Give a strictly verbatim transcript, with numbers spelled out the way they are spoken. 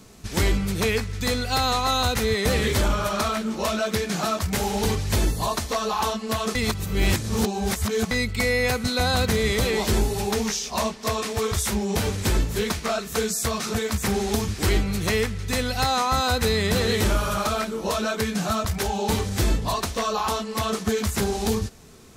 ونهد الاعادي رجال ولا بنهب موت ابطال عالنار يتمن شوف بيك يا بلادي وحوش ابطال واسود في جبال في الصخر نفوت ونهد الاعادي رجال ولا بنهب موت ابطال عالنار بنفوت